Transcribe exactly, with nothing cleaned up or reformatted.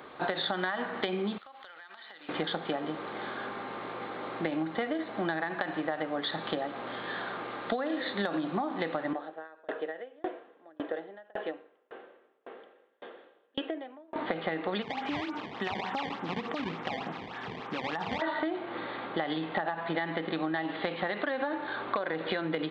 Personal técnico, programa, servicios sociales. Ven ustedes una gran cantidad de bolsas que hay. Pues lo mismo, le podemos dar a cualquiera de ellas monitores de natación. Y tenemos fecha de publicación, plazo, grupo y estado. Luego la clase, la lista de aspirante, tribunal y fecha de prueba, corrección del